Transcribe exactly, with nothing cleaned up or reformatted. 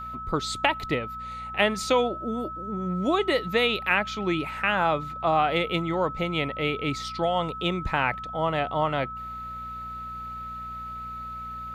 perspective. And so w would they actually have, uh, in your opinion, a, a strong impact on a on a